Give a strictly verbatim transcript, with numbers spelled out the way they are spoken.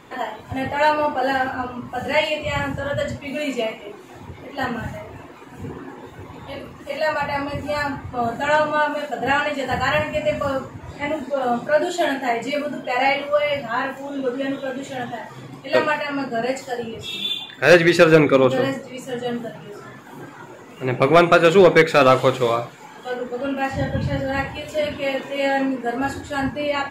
અને તળાવમાં ભલા પધરાઈએ ત્યાં તરત જ પીગળી જાય છે એટલા માટે એટલા માટે અમે ત્યાં તળાવમાં અમે પધરાવા નહીં જતા, કારણ કે તે એનું પ્રદૂષણ થાય, જે બધું પહેરાયેલું હોય હાર ફૂલ બધું એનું પ્રદૂષણ થાય, એટલા માટે અમે ઘરે જ કરીએ છીએ. ઘરે જ વિસર્જન કરો છો? ઘરે જ વિસર્જન કરીએ છીએ. અને ભગવાન પાસે શું અપેક્ષા રાખો છો? આ ભગવાન પાસે અપેક્ષા રાખીએ છીએ કે તે ઘરમાં સુખ શાંતિ